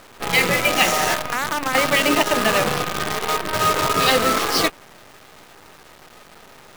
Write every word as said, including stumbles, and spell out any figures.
ये बिल्डिंग का है। हाँ हमारी बिल्डिंग का चल रहा है।